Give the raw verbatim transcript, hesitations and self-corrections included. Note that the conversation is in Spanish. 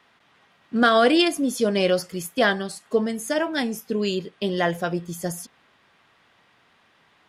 Maoríes misioneros cristianos comenzaron a instruir en la alfabetización.